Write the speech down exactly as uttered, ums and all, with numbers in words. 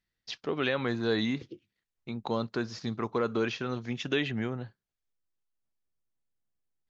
esses problemas aí, enquanto existem procuradores tirando vinte e dois mil, né?